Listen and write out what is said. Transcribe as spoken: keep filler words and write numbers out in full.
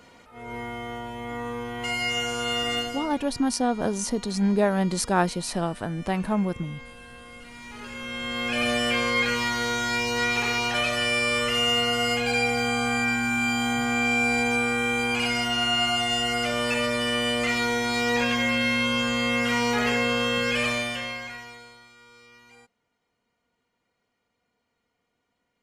While I dress myself as a citizen, go and disguise yourself, and then come with me.